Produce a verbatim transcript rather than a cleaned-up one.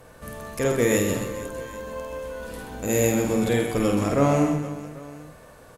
Creo que de ella. Eh, me pondré el color marrón.